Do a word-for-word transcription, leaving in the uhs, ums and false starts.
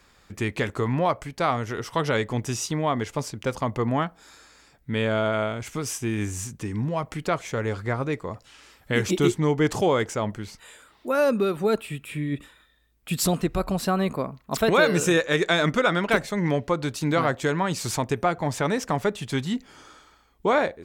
C'était quelques mois plus tard. Je, je crois que j'avais compté six mois, mais je pense que c'est peut-être un peu moins. Mais euh, je pense que c'est des mois plus tard que je suis allé regarder, quoi. Et, et je te et, snobais trop avec ça, en plus. Ouais, bah, ouais, tu, tu, tu te sentais pas concerné, quoi. En fait, ouais, euh... mais c'est un peu la même réaction que mon pote de Tinder ouais. actuellement. Il se sentait pas concerné, parce qu'en fait, tu te dis... Ouais,